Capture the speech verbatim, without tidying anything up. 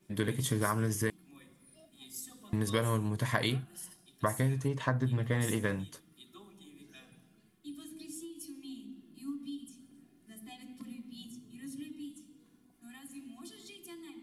الدوبليكيتشرز عاملة ازاي، بالنسبة لهم المتاحة ايه. بعد كده تبتدي تحدد مكان الايفنت. И воскресить умей, и убить, заставит полюбить и разлюбить. Но разве может жить она